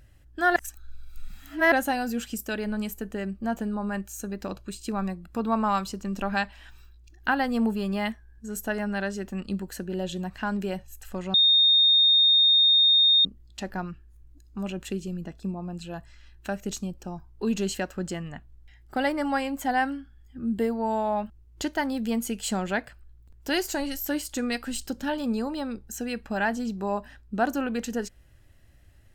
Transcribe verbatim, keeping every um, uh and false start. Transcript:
No ale wracając już historię, no niestety na ten moment sobie to odpuściłam, jakby podłamałam się tym trochę, ale nie mówię nie. Zostawiam na razie, ten e-book sobie leży na kanwie, stworzony. Czekam, może przyjdzie mi taki moment, że faktycznie to ujrzy światło dzienne. Kolejnym moim celem było czytanie więcej książek. To jest coś, coś, z czym jakoś totalnie nie umiem sobie poradzić, bo bardzo lubię czytać